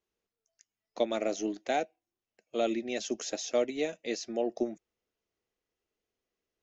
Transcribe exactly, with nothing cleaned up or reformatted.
Com a resultat, la línia successòria és molt confusa.